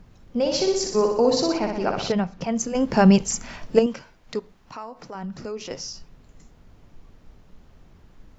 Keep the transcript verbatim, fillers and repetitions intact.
Nations will also have the option of cancelling permits linked to power plant closures.